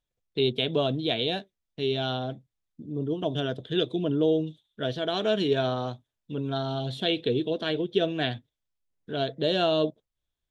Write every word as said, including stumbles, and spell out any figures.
Thì chạy bền như vậy á thì uh, mình cũng đồng thời là tập thể lực của mình luôn. Rồi sau đó đó thì uh, mình uh, xoay kỹ cổ tay cổ chân nè, rồi để uh,